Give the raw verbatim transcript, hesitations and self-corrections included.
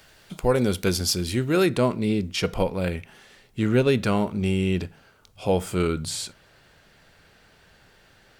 supporting those businesses. You really don't need Chipotle. You really don't need Whole Foods.